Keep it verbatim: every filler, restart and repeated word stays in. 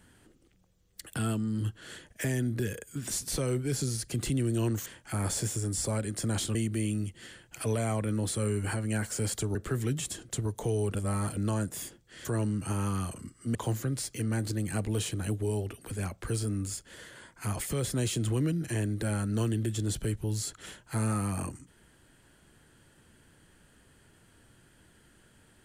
Um, and uh, so this is continuing on, uh, Sisters Inside International being allowed and also having access to, privileged to record the ninth from uh, conference, Imagining Abolition, A World Without Prisons. Uh, First Nations women and uh, non-Indigenous peoples um,